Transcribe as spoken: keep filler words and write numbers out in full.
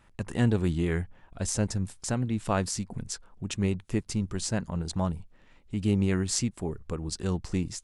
At the end of a year, I sent him seventy-five sequins, which made fifteen percent on his money. He gave me a receipt for it, but was ill-pleased.